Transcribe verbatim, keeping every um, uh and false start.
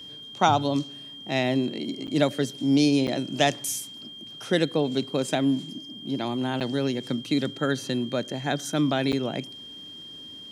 problem. And, you know, for me, that's critical because I'm, you know, I'm not a really a computer person, but to have somebody like